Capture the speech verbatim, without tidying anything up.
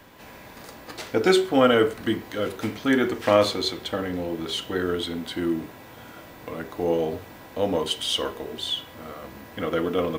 At this point, I've, be, I've completed the process of turning all the squares into what I call almost circles. Um, you know, they were done on the